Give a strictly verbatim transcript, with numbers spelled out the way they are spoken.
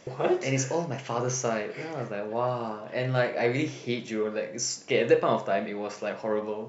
and it's all my father's side then I was like !wah! and like I really hate Jurong like it's okay at that point of time it was like horrible